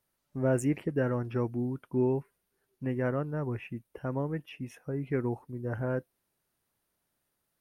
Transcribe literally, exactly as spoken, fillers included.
وزیر که در آنجا بود گفت: نگران نباشید، تمام چیزهایی که رخ میدهد